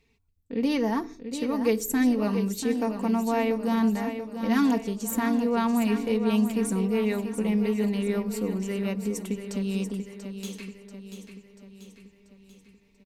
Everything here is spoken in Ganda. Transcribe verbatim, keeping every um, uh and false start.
Lira kibuga ekisangibwa mu bukiikakkono bwa Uganda era nga kye kisangibwamu ebifo eby'enkizo ng'ebyobukulembeze n'ebyobusuubuzi ebya disitulikiti y'eri.